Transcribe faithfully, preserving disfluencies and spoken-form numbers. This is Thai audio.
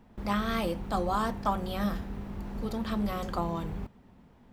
ได้แต่ว่าตอนเนี้ยกูต้องทำงานก่อน